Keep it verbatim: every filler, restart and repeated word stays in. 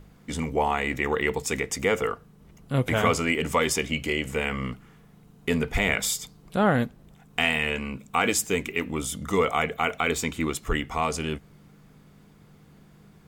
reason why they were able to get together. Okay. Because of the advice that he gave them in the past. All right. And I just think it was good. I, I, I just think he was pretty positive.